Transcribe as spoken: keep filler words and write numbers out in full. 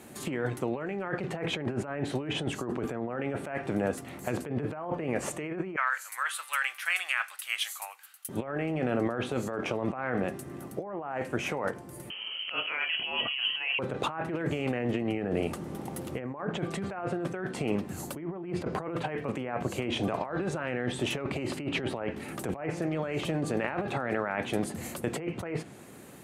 Here, the Learning Architecture and Design Solutions Group within Learning Effectiveness has been developing a state-of-the-art immersive learning training application called Learning in an Immersive Virtual Environment, or LIVE for short, with the popular game engine Unity. In March of two thousand thirteen, we released a prototype of the application to our designers to showcase features like device simulations and avatar interactions that take place